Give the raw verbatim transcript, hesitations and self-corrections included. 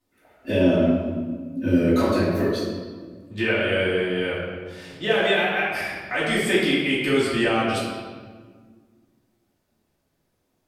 um, uh, content first. Yeah, yeah, yeah, yeah. Yeah, I mean, I I I do think it it goes beyond just